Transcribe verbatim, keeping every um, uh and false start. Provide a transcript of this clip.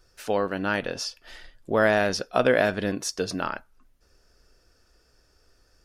for rhinitis, whereas other evidence does not.